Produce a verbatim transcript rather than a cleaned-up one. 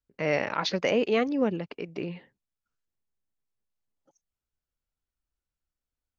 آه عشر دقايق يعني ولا قد ايه؟